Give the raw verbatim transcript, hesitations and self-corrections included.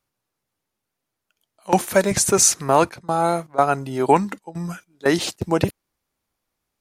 Auffälligstes Merkmal waren die rundum leicht modifizierten